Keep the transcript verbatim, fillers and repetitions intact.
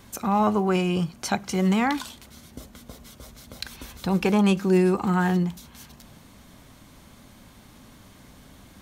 It's all the way tucked in there. Don't get any glue on